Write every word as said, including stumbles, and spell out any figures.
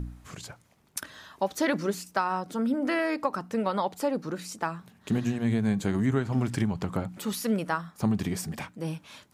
부르자. 업체를 부릅시다. 좀 힘들 것 같은 거는 업체를 부릅시다. 김현주님에게는 저희가 위로의 선물을 드리면 어떨까요? 좋습니다. 선물 드리겠습니다. 네.